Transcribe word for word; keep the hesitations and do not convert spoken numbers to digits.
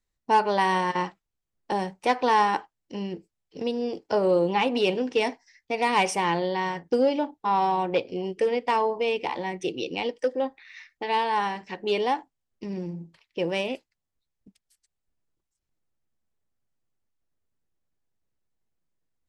hoặc là ờ, chắc là ừm, mình ở ngay biển luôn kìa, thế ra hải sản là tươi luôn, họ đến từ nơi tàu về cả là chế biến ngay lập tức luôn, thế ra là khác biệt lắm. Ừm, kiểu vậy ấy.